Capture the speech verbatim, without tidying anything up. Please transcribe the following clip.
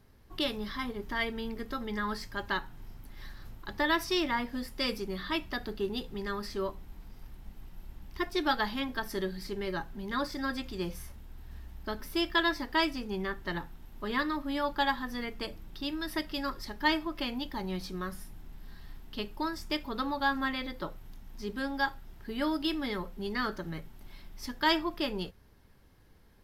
OK に入るタイミングと見直し方。新しいライフステージに入った時に見直しを。立場が変化する節目が見直しの時期です。学生から社会人になったら、親の扶養から外れて勤務先の社会保険に加入します。結婚して子供が生まれると、自分が扶養義務を担うため、社会保険に